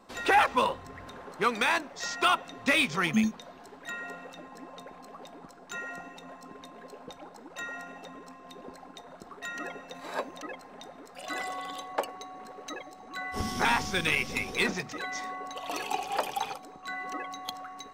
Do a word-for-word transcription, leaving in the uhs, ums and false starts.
Careful! Young man, stop daydreaming. Fascinating, isn't it?